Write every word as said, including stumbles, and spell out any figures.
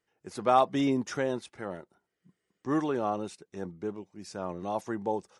It's about being transparent, brutally honest, and biblically sound, and offering both